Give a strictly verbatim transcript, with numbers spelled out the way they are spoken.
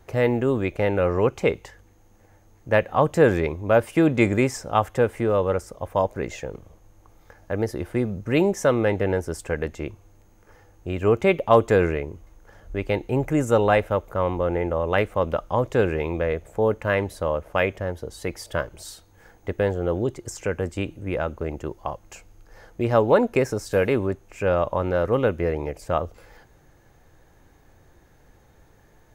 can do, we can uh, rotate that outer ring by a few degrees after a few hours of operation. That means, if we bring some maintenance strategy, we rotate outer ring, we can increase the life of component or life of the outer ring by four times or five times or six times, depends on the which strategy we are going to opt. We have one case study which uh, on the roller bearing itself.